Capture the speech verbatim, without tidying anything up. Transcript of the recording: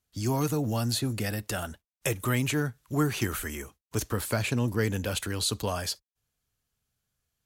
you're the ones who get it done. At Grainger, we're here for you with professional-grade industrial supplies.